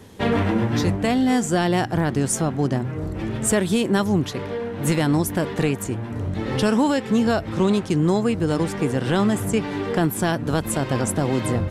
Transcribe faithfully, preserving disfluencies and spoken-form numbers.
Чытальная заля радыёвабода. Сяргей Навумчык, девяносто третий. Чарговая кніга хронікі новай беларускай дзяржаўнасці канца двадцатага стагоддзя.